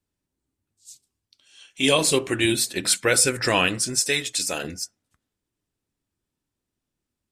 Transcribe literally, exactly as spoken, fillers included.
He also produced expressive drawings and stage designs.